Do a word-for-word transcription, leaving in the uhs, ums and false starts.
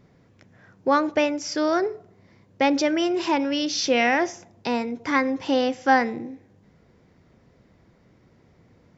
Wong Peng Soon Benjamin Henry Sheares and Tan Paey Fern